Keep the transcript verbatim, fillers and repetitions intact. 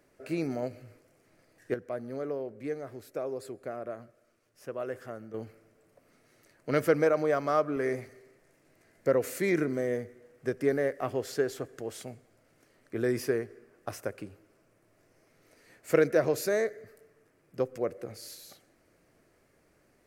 Quimo, y el pañuelo bien ajustado a su cara, se va alejando. Una enfermera muy amable, pero firme, detiene a José, su esposo, y le dice: hasta aquí. Frente a José, dos puertas.